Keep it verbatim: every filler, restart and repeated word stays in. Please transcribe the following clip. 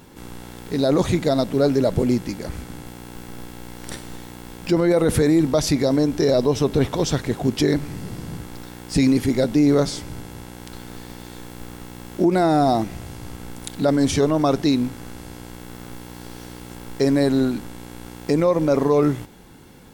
en la lógica natural de la política. Yo me voy a referir básicamente a dos o tres cosas que escuché, significativas. Una la mencionó Martín, en el enorme rol